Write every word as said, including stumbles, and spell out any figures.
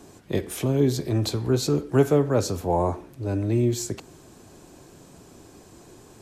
It flows into River Reservoir, then leaves the